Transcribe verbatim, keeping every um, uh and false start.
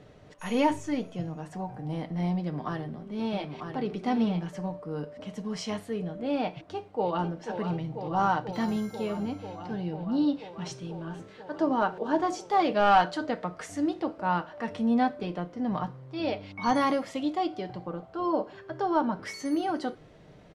荒れやすいっていうのがすごくね悩みでもあるので、やっぱりビタミンがすごく欠乏しやすいので、結構あのサプリメントはビタミン系をね取るようにしています。あとはお肌自体がちょっとやっぱくすみとかが気になっていたっていうのもあって、お肌荒れを防ぎたいっていうところと、あとはまあくすみをちょっと